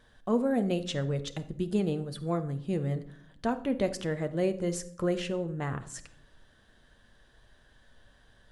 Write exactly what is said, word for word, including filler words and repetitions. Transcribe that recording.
Over a nature which at the beginning was warmly human, Doctor Dexter had laid this glacial mask.